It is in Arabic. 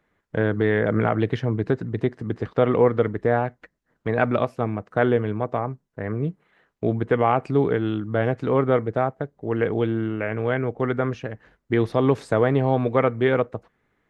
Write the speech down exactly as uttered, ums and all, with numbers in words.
آه، ب- من الابلكيشن بتت- بتكتب بتختار الاوردر بتاعك من قبل اصلا ما تكلم المطعم، فاهمني؟ وبتبعت له البيانات الاوردر بتاعتك وال- والعنوان وكل ده، مش بيوصل له في ثواني، هو مجرد بيقرا